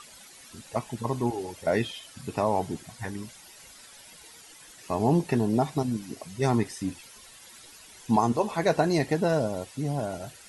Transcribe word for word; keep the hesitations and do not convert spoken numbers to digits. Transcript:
التاكو برضه العيش بتاعه بيبقى حلو، فممكن ان احنا نقضيها مكسيكي. ما عندهم حاجة تانية كده فيها